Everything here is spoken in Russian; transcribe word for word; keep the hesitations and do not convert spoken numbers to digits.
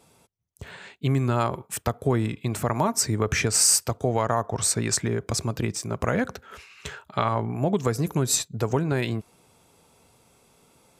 Именно в такой информации, вообще с такого ракурса, если посмотреть на проект, могут возникнуть довольно интересные